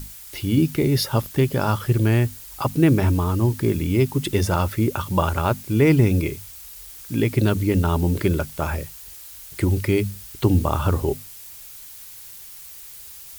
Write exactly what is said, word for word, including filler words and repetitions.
थी कि इस हफ्ते के आखिर में अपने मेहमानों के लिए कुछ इजाफी अखबारात ले लेंगे, लेकिन अब ये नामुमकिन लगता है क्योंकि तुम बाहर हो।